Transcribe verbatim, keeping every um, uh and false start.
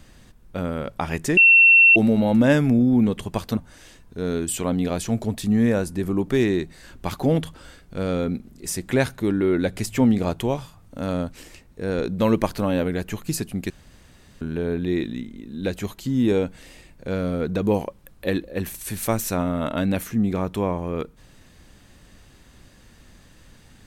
euh, arrêté, au moment même où notre partenariat euh, sur la migration continuait à se développer. Et, par contre, euh, c'est clair que le, la question migratoire, euh, euh, dans le partenariat avec la Turquie, c'est une question. Le, les, la Turquie, euh, euh, d'abord, elle, elle fait face à un, à un afflux migratoire. Euh,